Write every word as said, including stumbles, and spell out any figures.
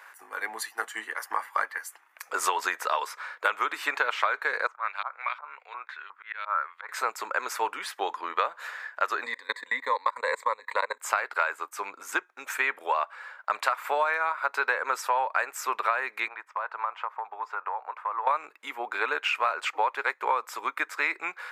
weil den muss ich natürlich erstmal freitesten. So sieht's aus. Dann würde ich hinter Schalke erstmal einen Haken machen und wir wechseln zum M S V Duisburg rüber, also in die dritte Liga, und machen da erstmal eine kleine Zeitreise zum siebten Februar. Am Tag vorher hatte der M S V eins zu drei gegen die zweite Mannschaft von Borussia Dortmund verloren. Ivo Grilic war als Sportdirektor zurückgetreten.